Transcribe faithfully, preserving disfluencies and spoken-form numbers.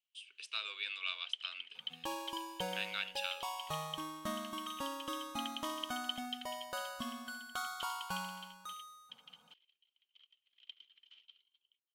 He estado viéndola bastante. Me ha enganchado.